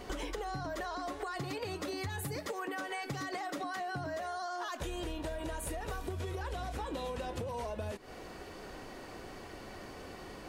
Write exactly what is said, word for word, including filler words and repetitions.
No, no, kwa nini kila siku nionekane poyoyo? Akili ndo inasema kupigana kama unapoa bali